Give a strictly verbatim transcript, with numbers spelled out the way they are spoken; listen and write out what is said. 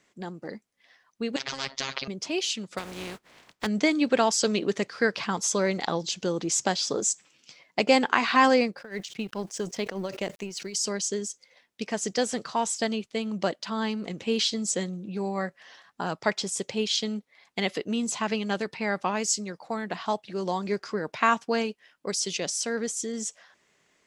number. We would collect documentation from you, and then you would also meet with a career counselor and eligibility specialist. Again, I highly encourage people to take a look at these resources because it doesn't cost anything but time and patience and your uh, participation. And if it means having another pair of eyes in your corner to help you along your career pathway or suggest services,